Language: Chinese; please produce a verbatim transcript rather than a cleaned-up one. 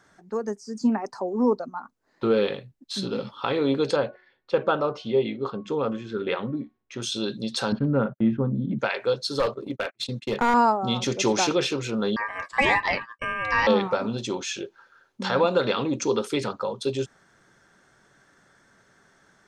很多的资金来投入的嘛。对，是的，嗯还有一个在在半导体业有一个很重要的就是良率，就是你产生的，比如说你一百个制造的一百个芯片，哦，你就九十个是不是能？对，百分之九十。台湾的良率做得非常高，这就是